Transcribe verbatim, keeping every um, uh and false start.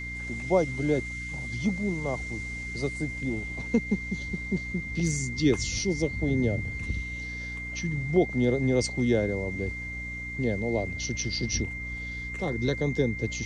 Бать, блядь, ебу нахуй зацепил. Пиздец, что за хуйня? Чуть бок мне не расхуярило, блядь. Не, ну ладно, шучу, шучу. Так, для контента чуть-чуть.